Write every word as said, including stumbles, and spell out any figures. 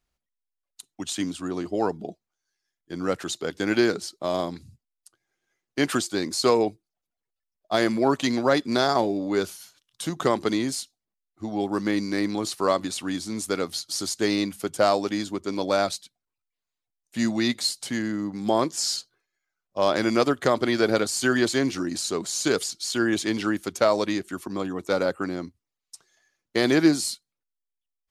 which seems really horrible in retrospect, and it is. Um, interesting. So I am working right now with two companies who will remain nameless for obvious reasons that have sustained fatalities within the last few weeks to months, uh, and another company that had a serious injury. So S I F S, serious injury fatality, if you're familiar with that acronym. And it is